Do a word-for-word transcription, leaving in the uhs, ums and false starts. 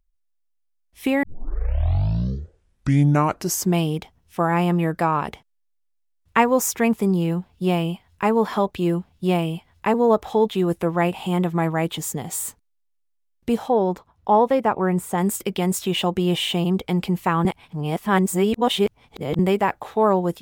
Fear Be not dismayed, for I am your God. I will strengthen you, yea, I will help you, yea, I will uphold you with the right hand of my righteousness. Behold, all they that were incensed against you shall be ashamed and confounded, and they that quarrel with